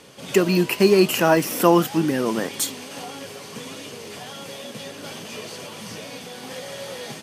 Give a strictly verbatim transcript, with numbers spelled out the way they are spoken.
W K H I Salisbury, Maryland.